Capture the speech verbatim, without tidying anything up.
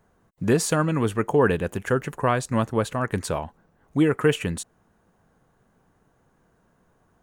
This sermon was recorded at the Church of Christ, Northwest Arkansas. We are Christians.